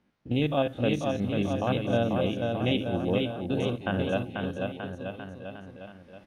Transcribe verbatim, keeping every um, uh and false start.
Nearby places include White Bear Lake, Maplewood, Little Canada,